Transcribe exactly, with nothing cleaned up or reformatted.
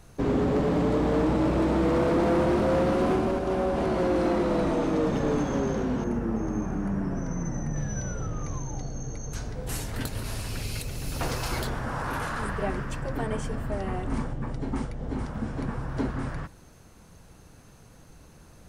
Zdravíčko, pane šofér.